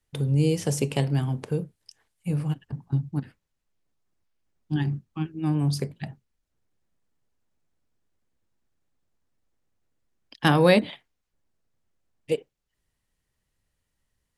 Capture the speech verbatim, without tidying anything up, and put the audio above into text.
donné, ça s'est calmé un peu. Et voilà, quoi. Ouais, ouais, ouais. Non, non, c'est clair. Ah ouais? Et-